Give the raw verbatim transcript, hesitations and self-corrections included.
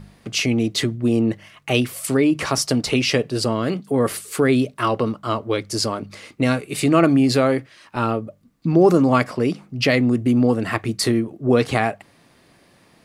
opportunity to win a free custom t-shirt design or a free album artwork design. Now, if you're not a muso, uh, more than likely, Jaden would be more than happy to work out